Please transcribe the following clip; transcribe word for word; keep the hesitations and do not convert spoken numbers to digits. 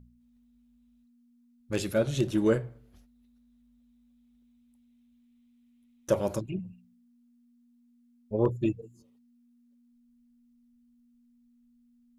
Bah j'ai perdu, j'ai dit ouais. T'as pas entendu? On refait.